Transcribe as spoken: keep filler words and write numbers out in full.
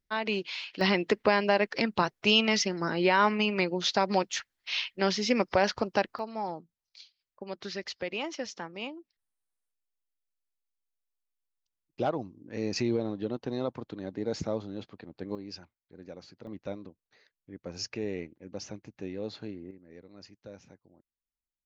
y la gente puede andar en patines en Miami, me gusta mucho. No sé si me puedas contar como, como tus experiencias también. Claro, eh, sí, bueno, yo no he tenido la oportunidad de ir a Estados Unidos porque no tengo visa, pero ya la estoy tramitando. Lo que pasa es que es bastante tedioso y, y me dieron una cita hasta como